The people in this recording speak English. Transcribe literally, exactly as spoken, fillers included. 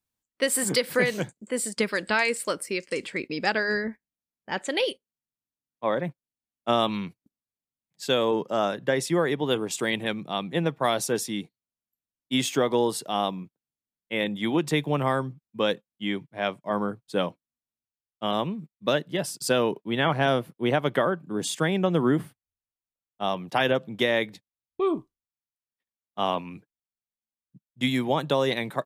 This is different. This is different dice. Let's see if they treat me better. That's an eight. Alrighty. Um, so, uh, Dice, you are able to restrain him. Um, in the process, he he struggles. Um, and you would take one harm, but you have armor. So, um, but yes. So we now have we have a guard restrained on the roof, um, tied up and gagged. Woo. Um, do you want Dahlia and Car-